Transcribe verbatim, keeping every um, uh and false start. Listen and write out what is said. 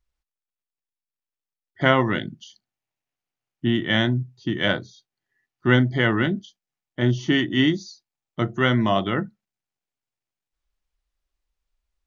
parents, E N T S, grandparents, and she is a grandmother.